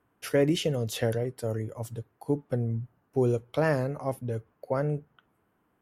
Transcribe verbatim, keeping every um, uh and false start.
Traditional territory of the Koopenpul clan of the Kwankutj